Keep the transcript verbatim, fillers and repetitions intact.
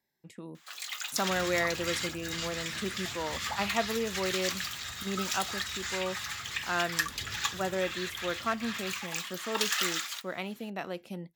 to somewhere where there was maybe more than two people. I heavily avoided meeting up with people, um, whether it be for content creation, for photo shoots, for anything that like can